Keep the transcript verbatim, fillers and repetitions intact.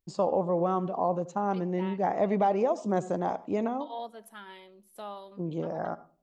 so overwhelmed all the time, and then you got Exactly. everybody else messing up, you know? All the time. So, um, Yeah.